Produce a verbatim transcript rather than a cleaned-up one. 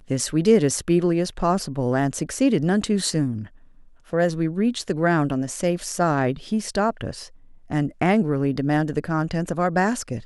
This we did as speedily as possible, and succeeded none too soon. For as we reached the ground on the safe side, he stopped us, and angrily demanded the contents of our basket.